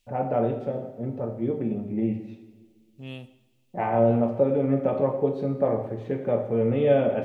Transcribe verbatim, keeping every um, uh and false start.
هتعدي على اتش ار انترفيو بالانجليزي. امم. يعني نفترض ان انت هتروح كول سنتر في الشركه الفلانيه